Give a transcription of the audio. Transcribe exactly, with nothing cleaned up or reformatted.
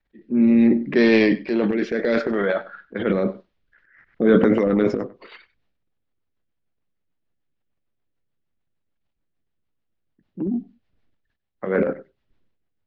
Mm, que, que la policía cada vez que me vea, es verdad. No había pensado en eso. Mm. A ver.